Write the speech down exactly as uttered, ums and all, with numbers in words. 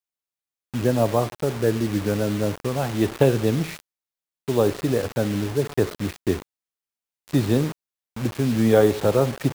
Cenab-ı Hak da belli bir dönemden sonra yeter demiş. Dolayısıyla Efendimiz de kesmişti. Sizin bütün dünyayı saran